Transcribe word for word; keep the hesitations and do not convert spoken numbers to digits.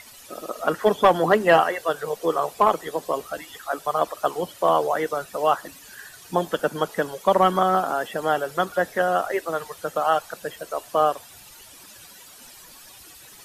الفرصة مهيئة أيضا لهطول أمطار في غصن الخليج على المناطق الوسطى، وأيضا سواحل منطقة مكة المكرمة، شمال المملكة، أيضا المرتفعات قد تشهد أمطار